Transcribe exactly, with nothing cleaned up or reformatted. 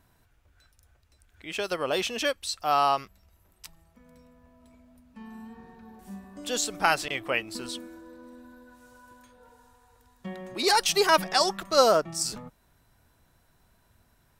Can you show the relationships? Um, just some passing acquaintances. We actually have elk birds!